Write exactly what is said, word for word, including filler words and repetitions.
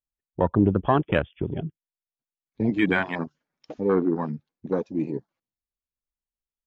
Welcome to the podcast, Julian. Thank you, Daniel. Hello, everyone. Glad to be here.